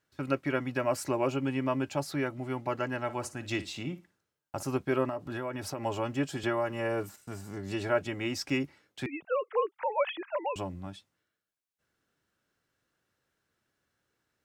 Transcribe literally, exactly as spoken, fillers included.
Pewna piramida Maslowa, że my nie mamy czasu, jak mówią badania, na własne dzieci, a co dopiero na działanie w samorządzie, czy działanie w, w gdzieś Radzie Miejskiej, czyli to, to, to właśnie samorządność.